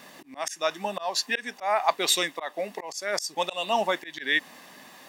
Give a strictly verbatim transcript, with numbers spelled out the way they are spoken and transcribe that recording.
na cidade de Manaus e evitar a pessoa entrar com um processo quando ela não vai ter direito